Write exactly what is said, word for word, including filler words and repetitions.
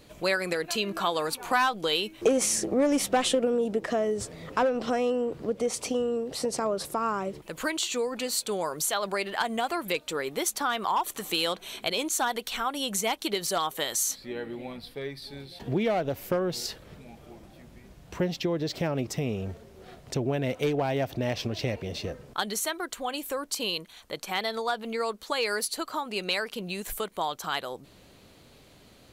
wearing their team colors proudly. It's really special to me because I've been playing with this team since I was five. The Prince George's Storm celebrated another victory, this time off the field and inside the county executive's office. See everyone's faces. We are the first Prince George's County team to win an A Y F national championship. On December twenty thirteen, the ten and eleven year old players took home the American Youth Football title.